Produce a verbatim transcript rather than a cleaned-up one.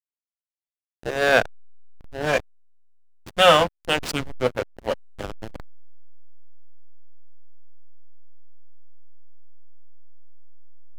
Yeah. Alright. No, actually, we'll go ahead and watch that.